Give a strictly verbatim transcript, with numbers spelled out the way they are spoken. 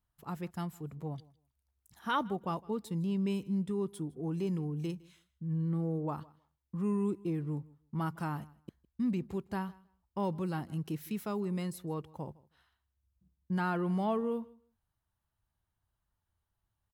African Football. Ha bụkwa otu n'ime ndị otu ole na ole n'ụwa ruru eru maka mbipụta ọbụla nke FIFA Women's World Cup. Na arụmọrụ